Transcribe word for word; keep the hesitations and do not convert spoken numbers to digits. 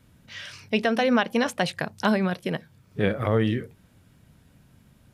Vítám tady Martina Staška. Ahoj, Martine. Je, ahoj.